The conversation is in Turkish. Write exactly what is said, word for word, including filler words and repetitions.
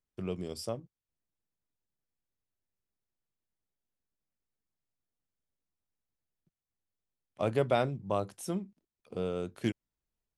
Hatırlamıyorsam. Aga ben baktım. E,